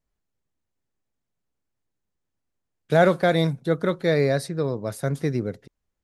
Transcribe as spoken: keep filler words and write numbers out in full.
Claro, Karen, yo creo que ha sido bastante divertido.